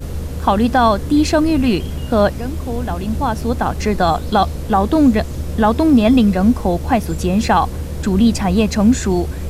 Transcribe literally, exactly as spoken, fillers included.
考虑到低生育率和人口老龄化所导致的劳劳动人劳动年龄人口快速减少，主力产业成熟，